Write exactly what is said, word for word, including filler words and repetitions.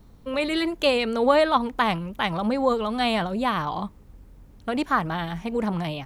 ไม่ได้เล่นเกมนะเว้ยลองแต่งแต่งแล้วไม่เวิร์กแล้วไงอ่ะแล้วหย่าเหรอแล้วที่ผ่านมาให้กูทำไงอ่ะ